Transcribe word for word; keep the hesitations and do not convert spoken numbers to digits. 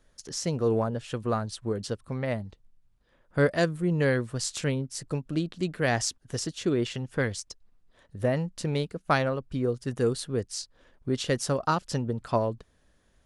a single one of Chauvelin's words of command. Her every nerve was strained to completely grasp the situation first, then to make a final appeal to those wits which had so often been called